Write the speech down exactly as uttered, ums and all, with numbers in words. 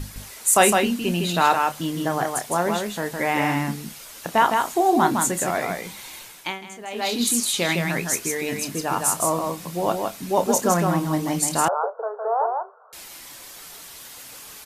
Sophie finished up in the Let's Flourish program about four months ago. And today she's sharing her experience with us of what, what was going on when they started.